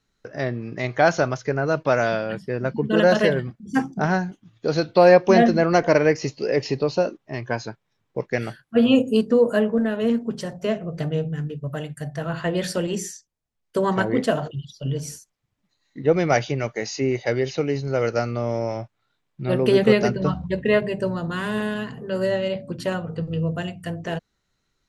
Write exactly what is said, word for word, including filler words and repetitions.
en, en casa, más que nada para que la cultura se... Ajá, entonces todavía pueden claro. tener una carrera exitosa en casa, ¿por qué no? Oye, ¿y tú alguna vez escuchaste, porque a mi, a mi papá le encantaba Javier Solís, tu mamá Javier, escuchaba Javier Solís? Yo me imagino que sí, Javier Solís la verdad no, no lo porque yo ubico creo que tu, tanto. yo creo que tu mamá lo debe haber escuchado, porque a mi papá le encantaba.